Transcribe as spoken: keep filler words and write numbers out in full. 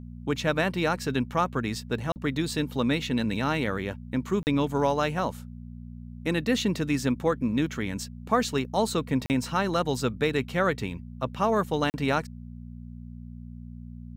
which have antioxidant properties that help reduce inflammation in the eye area, improving overall eye health. In addition to these important nutrients, parsley also contains high levels of beta-carotene, a powerful antioxidant